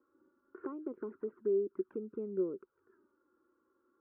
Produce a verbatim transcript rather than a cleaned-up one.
Find the fastest way to Kim Tian Road.